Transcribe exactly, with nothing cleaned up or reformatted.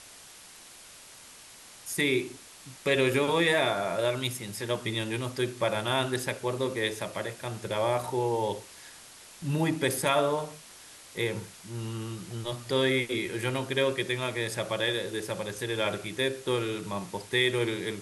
Sí, pero yo voy a dar mi sincera opinión. Yo no estoy para nada en desacuerdo que desaparezcan trabajos muy pesados. Eh, mm, no estoy, yo no creo que tenga que desaparecer, desaparecer el arquitecto, el mampostero, el, el